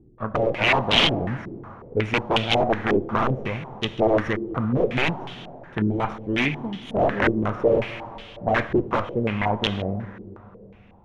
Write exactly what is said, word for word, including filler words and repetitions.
of all our violence is if they have a great mantra that there is a commitment to mastery, certainly myself, my profession and my domain,